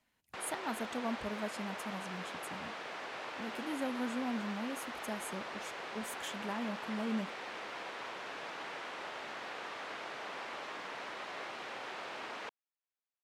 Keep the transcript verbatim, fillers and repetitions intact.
Sama zaczęłam porywać się na coraz większe cele. Ale kiedy zauważyłam, że moje sukcesy uskrzydlają kolejnych